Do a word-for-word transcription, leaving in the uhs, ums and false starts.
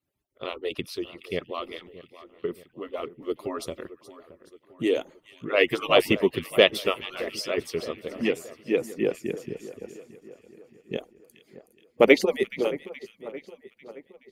uh, make it so you can't log in with, without the core center. Yeah. Right, because otherwise people could fetch on their sites or something. Yes, yes, yes, yes, yes, yes. Yeah. But actually,